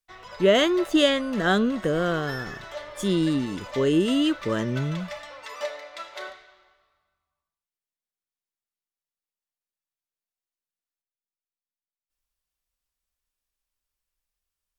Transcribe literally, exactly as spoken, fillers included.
人间能得几回闻。